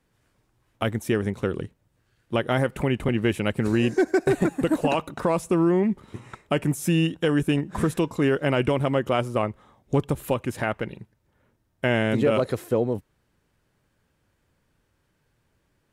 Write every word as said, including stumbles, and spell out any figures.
I can see everything clearly. Like, I have twenty twenty vision. I can read the clock across the room. I can see everything crystal clear, and I don't have my glasses on. What the fuck is happening? And did you have uh, like a film of